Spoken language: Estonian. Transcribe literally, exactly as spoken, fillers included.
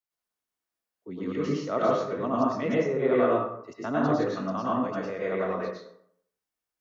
kui jurist ja arst oli vanasti meeste erialal, siis tänaseks on nad saanud naiste erialadeks.